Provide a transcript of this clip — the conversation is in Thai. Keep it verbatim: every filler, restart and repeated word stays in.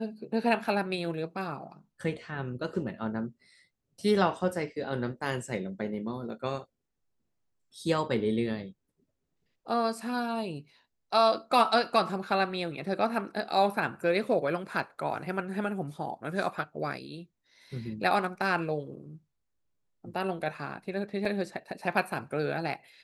เธอเธอเคยทำคาราเมลหรือเปล่าอ่ะเคยทำก็คือเหมือนเอาน้ำที่เราเข้าใจคือเอาน้ำตาลใส่ลงไปในหม้อแล้วก็เคี่ยวไปเรื่อยเออใช่เออก่อนเออก่อนทำคาราเมลอย่างเงี้ยเธอก็ทำเออเอาสามเกลือที่โขลกไว้ลงผัดก่อนให้มันให้มันหอมๆแล้วเธอเอาผักไว้ๆอือฮึแล้วเอาน้ำตาลลงน้ำตาลลงกระทะที่เธอที่เธอใช้ใช้ผัดสามเกลือนั่นแหละ